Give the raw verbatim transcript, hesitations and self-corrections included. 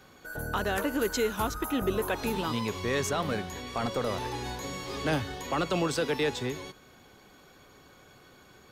அதை அடகு வச்சு ஹாஸ்பிட்டல் பில்ல கட்டிடலாம். நீங்க பேசாம இருங்க, பணத்தோட வரேன். பணத்தை முழுசா கட்டியாச்சு.